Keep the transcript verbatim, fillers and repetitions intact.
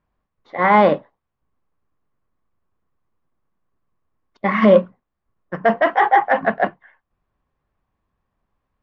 ใช่ใช่